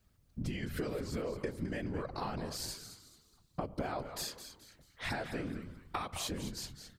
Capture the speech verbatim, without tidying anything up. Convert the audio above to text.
Do you feel as though if men were honest about having options